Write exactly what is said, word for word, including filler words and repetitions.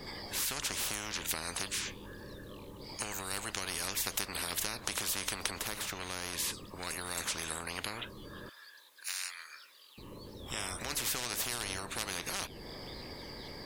such a huge advantage over everybody else that didn't have that, because you can contextualize what you're actually learning about. Um, yeah. Once you saw the theory, you were probably like, oh,